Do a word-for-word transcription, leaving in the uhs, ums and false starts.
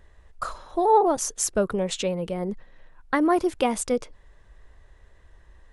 "Course," spoke Nurse Jane again. "I might have guessed it."